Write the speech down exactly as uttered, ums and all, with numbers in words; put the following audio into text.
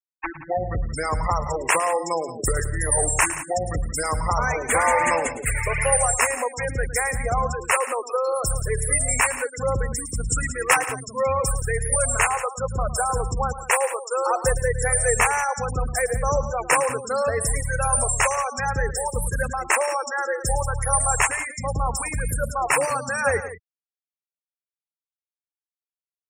Now I'm hot, hoes all on me. Back then, hoes didn't want me. Now I'm hot, hoes all on me. Before I came up in the game, these hoes didn't show no love. They see me in the club and used to treat me like a scrub. They wouldn't holler cause my dollars once over dub. I bet they changed their mind when them eighty-fours got rolling up. They see that I'm a star, now they wanna sit in my car. Now they wanna count my cheese, smoke my weed and sip my bar now.